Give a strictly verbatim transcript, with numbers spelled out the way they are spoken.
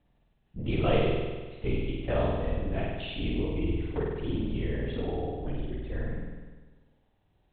Delighted, Stacy tells him that she will be fourteen years old when he returns.